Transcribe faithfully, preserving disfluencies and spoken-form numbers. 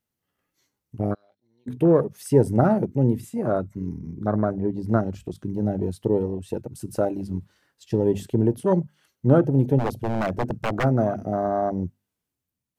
А, никто все знают, ну, не все, а м, нормальные люди знают, что Скандинавия строила у себя там социализм с человеческим лицом, но этого никто не воспринимает. Это поганая ам,